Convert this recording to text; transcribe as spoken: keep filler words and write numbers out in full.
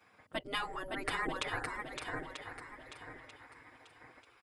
But no one returned.